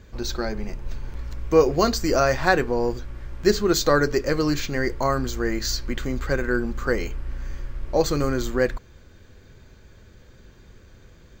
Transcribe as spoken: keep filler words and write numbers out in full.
describing it. But once the eye had evolved, this would have started the evolutionary arms race between predator and prey, also known as red